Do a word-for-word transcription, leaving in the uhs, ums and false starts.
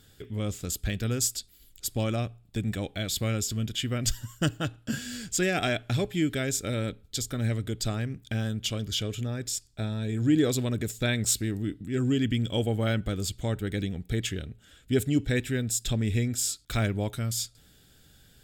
Worthless Painterlist. Spoiler, didn't go as well as the Vintage event. So yeah, I, I hope you guys are just gonna have a good time and enjoying the show tonight. I really also want to give thanks. We, we, we are really being overwhelmed by the support we're getting on Patreon. We have new Patreons, Tommy Hinks, Kyle Walkers.